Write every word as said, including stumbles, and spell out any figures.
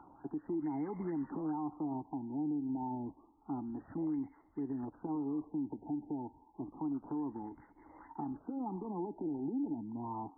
I can see niobium K alpha if I'm running my um, machine with an acceleration potential of twenty kilovolts. Um, so I'm going to look at aluminum now.